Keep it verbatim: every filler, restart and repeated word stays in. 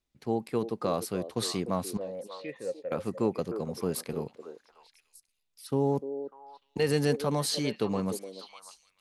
東京とかそういう都市、まあその、福岡とかもそうですけど、そう、で、全然楽しいと思います。